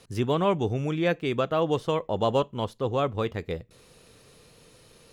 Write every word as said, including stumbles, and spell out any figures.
জীৱনৰ বহুমূলীয়া কেইবাটাও বছৰ অবাবত নষ্ট হোৱাৰ ভয় থাকে